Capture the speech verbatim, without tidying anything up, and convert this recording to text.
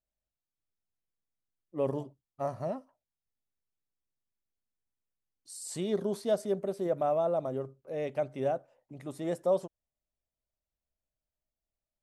Los ru- Ajá. Sí, Rusia siempre se llamaba la mayor eh, cantidad, inclusive Estados Unidos.